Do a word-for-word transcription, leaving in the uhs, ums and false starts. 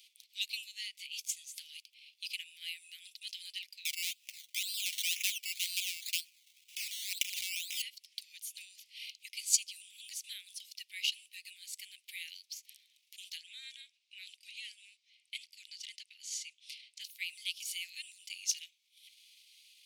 Looking over the eastern side, you can admire Mount Madonna del Corpo. Left towards north, you can see the humongous mounds of the Brescian Bergamascan Prealps, Punta Almana, Mount Guglielmo, and Corno Trentapassi that frame Lake Iseo and Monte Isola.